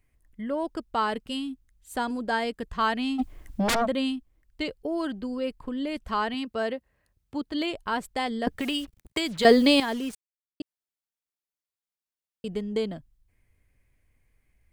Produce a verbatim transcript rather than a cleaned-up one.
लोक पार्कें, सामुदायक थाह्‌रें, मंदरें ते होर दुए खु'ल्ले थाह्‌रें पर पुतले आस्तै लकड़ी ते जलने आह्‌ली दिंदे न।